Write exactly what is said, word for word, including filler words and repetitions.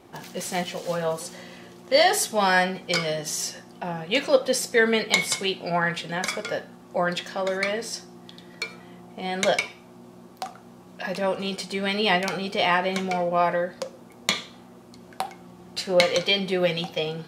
essential oils. This one is uh, eucalyptus, spearmint, and sweet orange, and that's what the orange color is. And look, I don't need to do any, I don't need to add any more water to it. It didn't do anything.